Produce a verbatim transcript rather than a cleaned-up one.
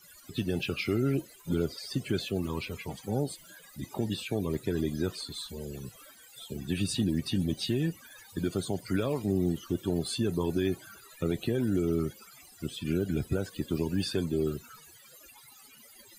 quotidien de chercheuse, de la situation de la recherche en France, des conditions dans lesquelles elle exerce son, son difficile et utile métier. Et de façon plus large, nous souhaitons aussi aborder avec elle le, le sujet de la place qui est aujourd'hui celle de,